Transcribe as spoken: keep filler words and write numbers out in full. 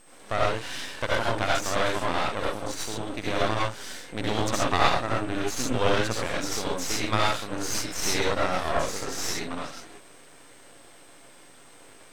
bei der Kontaktsäule von Adler zu, die wir auch mit unseren Partnern nutzen wollen, sofern es so Sinn macht und es sieht sehr danach aus, dass es Sinn macht.